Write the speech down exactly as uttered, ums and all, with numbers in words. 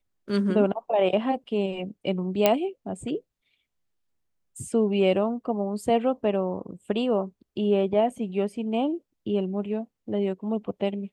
de Ujú. una pareja que en un viaje así subieron como un cerro, pero frío, y ella siguió sin él y él murió, le dio como hipotermia.